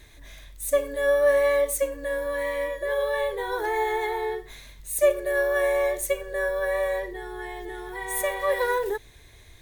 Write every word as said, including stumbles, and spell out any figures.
Sing Noel, sing Noel, Noel, Noel. Sing Noel, sing Noel, Noel, Noel. Sing Noel.